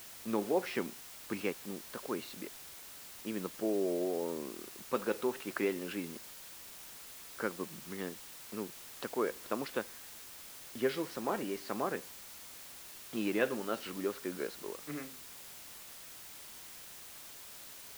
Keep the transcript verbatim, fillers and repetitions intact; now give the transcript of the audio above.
Но, в общем, блять, ну, такое себе. Именно по подготовке к реальной жизни. Как бы, блядь, ну, такое. Потому что я жил в Самаре, я из Самары, и рядом у нас Жигулевская ГЭС была. Mm-hmm.